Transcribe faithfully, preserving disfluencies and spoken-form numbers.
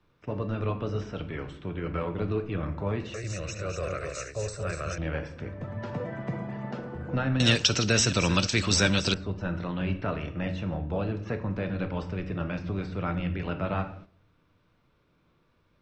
Slobodna Evropa za Srbiju, studio u Beogradu, Ivan Kojić i Miloš Teodorović. Ovo su najvažnije vesti. Najmanje četrdeset mrtvih u zemljotresu u centralnoj Italiji. Nećemo u Boljevce kontejnere postaviti na mestu gde su ranije bile barake.